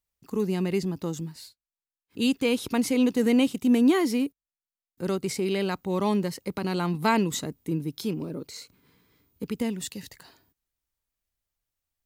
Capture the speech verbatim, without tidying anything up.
μικρού διαμερίσματός μας. Είτε έχει πανσέλινο είτε δεν έχει, τι με νοιάζει, ρώτησε η Λέλα απορώντας, επαναλαμβάνουσα την δική μου ερώτηση. Επιτέλους σκέφτηκα.